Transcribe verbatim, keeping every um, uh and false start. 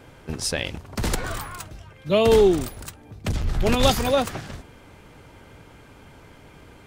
insane. Go. One on the left, on the left.